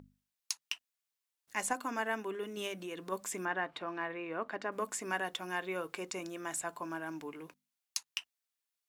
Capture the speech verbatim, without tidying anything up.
Asako marambulu nie dier boksi maratong' ariyo, kata boksi maratong' ariyo oket e nyim asako marambulu.